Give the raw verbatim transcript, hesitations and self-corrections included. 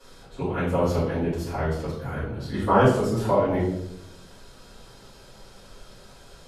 So einfach ist am Ende des Tages das Geheimnis. Ich weiß, das ist vor allen Dingen